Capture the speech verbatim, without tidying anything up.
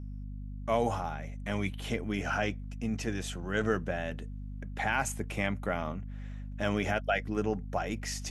Ojai, and we can't, we hiked into this riverbed past the campground, and we had like little bikes